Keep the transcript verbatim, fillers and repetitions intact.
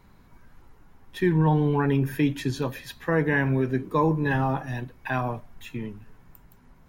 Two long-running features of his program were "The Golden Hour" and "Our Tune".